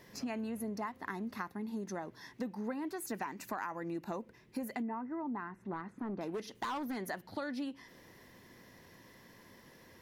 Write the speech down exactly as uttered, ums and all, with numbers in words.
T N News in Depth, I'm Catherine Hadro. The grandest event for our new Pope, his inaugural Mass last Sunday, which thousands of clergy